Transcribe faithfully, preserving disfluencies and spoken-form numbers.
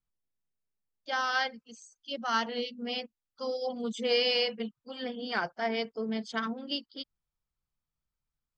यार इसके बारे में तो मुझे बिल्कुल नहीं आता है, तो मैं चाहूंगी कि